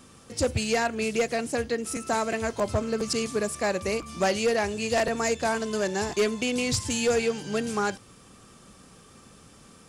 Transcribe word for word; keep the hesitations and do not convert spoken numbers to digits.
P R media consultancy സ്ഥാപനങ്ങൾക്കൊപ്പം ലഭിച്ച ഈ പുരസ്കാരത്തെ വലിയൊരു അംഗീകാരമായി കാണുന്നുവെന്ന് എം ഡി ന്യൂസ് സിഇഒയും മുൻ